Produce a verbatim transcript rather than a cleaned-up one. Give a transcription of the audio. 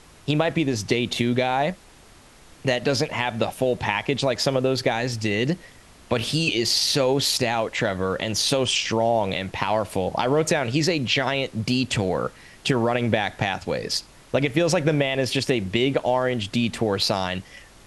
he might be this day two guy that doesn't have the full package like some of those guys did, but he is so stout, Trevor, and so strong and powerful. I wrote down he's a giant detour to running back pathways. Like, it feels like the man is just a big orange detour sign